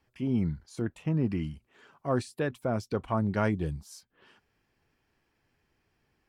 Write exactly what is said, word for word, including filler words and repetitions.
yaqeen, certainty, are steadfast upon guidance.